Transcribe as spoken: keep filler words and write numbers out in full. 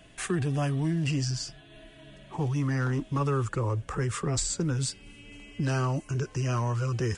fruit of thy womb, Jesus. Holy Mary, Mother of God, pray for us sinners, now and at the hour of our death.